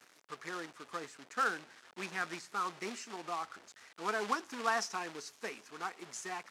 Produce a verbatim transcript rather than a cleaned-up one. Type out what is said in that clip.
preparing for Christ's return, we have these foundational doctrines. And what I went through last time was faith. We're not exact